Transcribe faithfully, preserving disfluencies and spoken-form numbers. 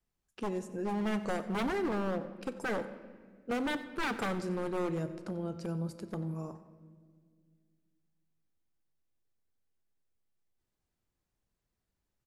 好きですね。でもなんか、名前も結構、生っぽい感じの料理やって友達が載せてたのが、